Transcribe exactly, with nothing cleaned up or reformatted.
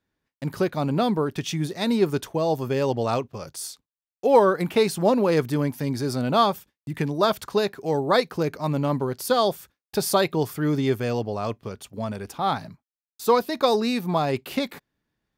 and click on a number to choose any of the twelve available outputs. Or, in case one way of doing things isn't enough, you can left-click or right-click on the number itself to cycle through the available outputs one at a time. So I think I'll leave my kick